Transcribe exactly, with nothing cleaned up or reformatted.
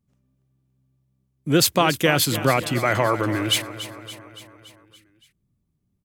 This podcast is brought to you by Harbor Ministries.